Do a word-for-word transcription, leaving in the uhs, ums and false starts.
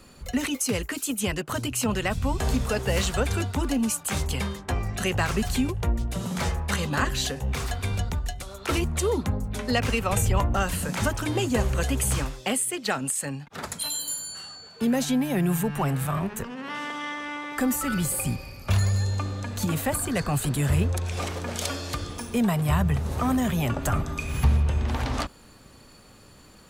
Le rituel quotidien de protection de la peau qui protège votre peau des moustiques. Pré-barbecue, pré-marche, pré-tout. La prévention offre votre meilleure protection. S C Johnson. Imaginez un nouveau point de vente comme celui-ci, qui est facile à configurer et maniable en un rien de temps.